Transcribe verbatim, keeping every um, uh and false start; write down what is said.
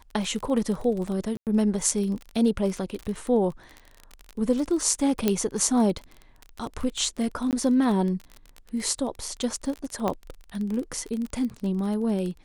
I should call it a hall, though I don't remember seeing any place like it before, with a little staircase at the side, up which there comes a man, who stops just at the top and looks intently my way.